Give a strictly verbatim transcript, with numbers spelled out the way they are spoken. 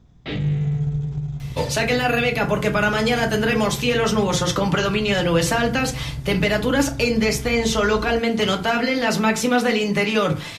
Saquen la Rebeca porque para mañana tendremos cielos nubosos con predominio de nubes altas, temperaturas en descenso localmente notable en las máximas del interior.